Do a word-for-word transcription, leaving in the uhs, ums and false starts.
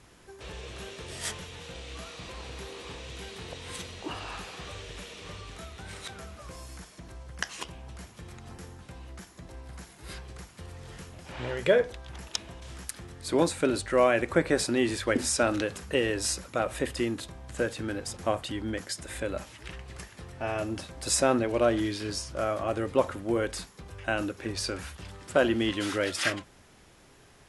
There we go. So once the filler is dry, the quickest and easiest way to sand it is about fifteen to thirty minutes after you've mixed the filler. And to sand it, what I use is uh, either a block of wood and a piece of fairly medium grade sand.